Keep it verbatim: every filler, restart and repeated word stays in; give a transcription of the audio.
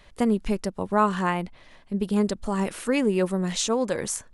Then he picked up a rawhide and began to ply it freely over my shoulders.